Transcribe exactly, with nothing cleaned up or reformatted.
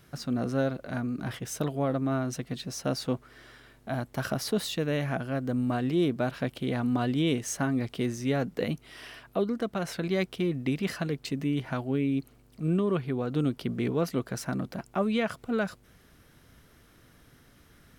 تاسو نظر اخیستل غواړم ځکه چې تاسو تخصص چې دی هغه د مالیې برخه کې یا مالیې څانګه کې زیات دی او دلته په استرالیا کې ډیری خلک چې دی هغوی نورو هیوادونو کې بیوزلو کسانو ته او یا خپل